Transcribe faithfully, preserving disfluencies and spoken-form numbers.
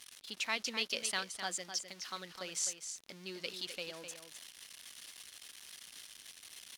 He tried to make it sound pleasant and commonplace, and knew that he failed.